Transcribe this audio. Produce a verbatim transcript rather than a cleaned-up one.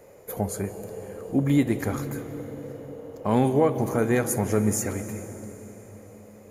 Français. Oublier Descartes. Un endroit qu'on traverse sans jamais s'y arrêter.